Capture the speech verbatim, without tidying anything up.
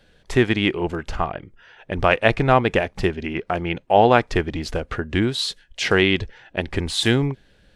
activity over time. And by economic activity, I mean all activities that produce, trade, and consume